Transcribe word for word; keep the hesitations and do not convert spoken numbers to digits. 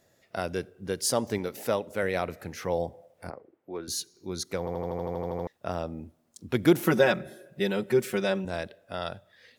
uh, that that something that felt very out of control uh, was was going on. Um, but good for them, you know, good for them that uh,